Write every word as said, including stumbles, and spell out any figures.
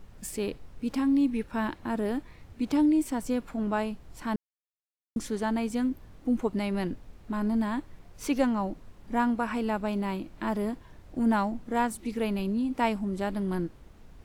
लोगोसे बिथांनि बिफा आरो बिथांनि सासे फंबाय सानैजों सुजानायजों बुंफबनायमोन, मानोना सिगाङाव रां बाहायलाबायनाय आरो उनाव राज बिग्रायनायनि दाय हमजादोंमोन।